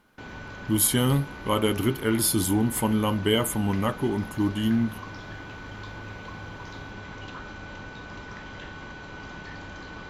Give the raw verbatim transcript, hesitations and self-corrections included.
Lucien war der drittälteste Sohn von Lambert von Monaco und Claudine